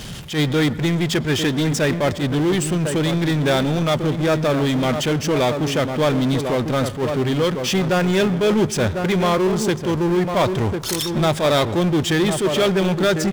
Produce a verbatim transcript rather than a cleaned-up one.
Cei doi prim vicepreședinți ai partidului sunt Sorin Grindeanu, un apropiat al lui Marcel Ciolacu și actual ministru al transporturilor, și Daniel Băluță, primarul sectorului patru. În afara conducerii, socialdemocrații